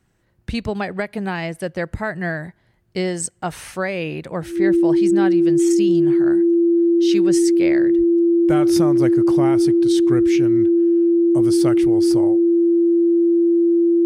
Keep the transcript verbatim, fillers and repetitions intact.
people might recognize that their partner is afraid or fearful. He's not even seeing her. She was scared. That sounds like a classic description of a sexual assault.